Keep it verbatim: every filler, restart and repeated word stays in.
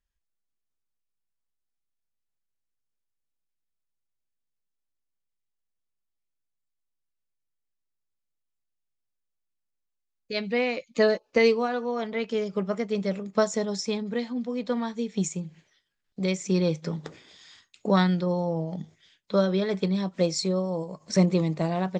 Siempre te, te digo algo, Enrique, disculpa que te interrumpa, pero siempre es un poquito más difícil decir esto cuando todavía le tienes aprecio sentimental a la persona.